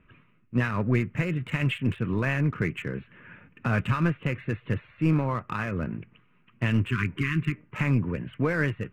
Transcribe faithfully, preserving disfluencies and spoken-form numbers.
Now, we paid attention to the land creatures. Uh, Thomas takes us to Seymour Island and gigantic penguins. Where is it,